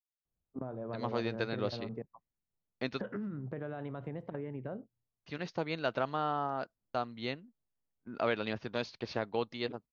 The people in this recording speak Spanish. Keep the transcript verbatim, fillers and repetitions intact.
Vale, Es vale, más fácil vale, entonces tenerlo ya lo así. entiendo. Entonces, Pero la animación está bien y tal. acción está bien, la trama también. A ver, la animación no es que sea GOTY,